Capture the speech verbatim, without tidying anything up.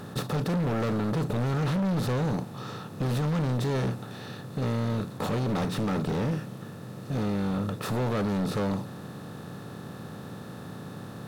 연습할 때는 몰랐는데 공연을 하면서 유정은 이제 에, 거의 마지막에 에, 죽어가면서